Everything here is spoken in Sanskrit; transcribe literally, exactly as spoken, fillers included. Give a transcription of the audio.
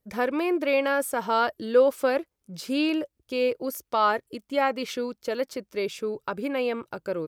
धर्मेन्द्रेण सह लोफर, झील के उस पार इत्यादिषु चलच्चित्रेषु अभिनयम् अकरोत्।